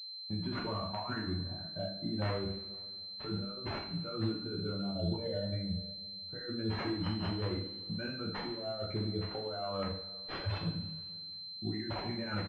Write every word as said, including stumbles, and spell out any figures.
and just want to honor you, Matt. Uh, you know, for those, those that are not aware, I mean, prayer ministry is usually a minimum two hour, can be a four hour session where you're sitting down